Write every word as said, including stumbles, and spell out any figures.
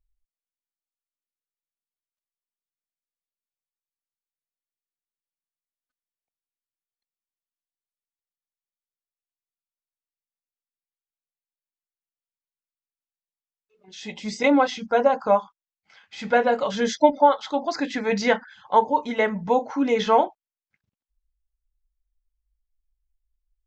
Je- tu sais, moi, je suis pas d'accord. Je suis pas d'accord. Je, je comprends, je comprends ce que tu veux dire. En gros, il aime beaucoup les gens.